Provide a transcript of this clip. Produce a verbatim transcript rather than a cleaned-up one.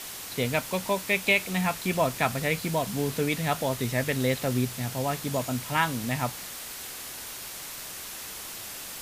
เสียงกับก็ก็แก๊กๆนะครับคีย์บอร์ดกลับมาใช้คีย์บอร์ดบลูสวิตช์นะครับปกติใช้เป็นเลสสวิตช์นะครับเพราะว่าคีย์บอร์ดมันพลั่งนะครับ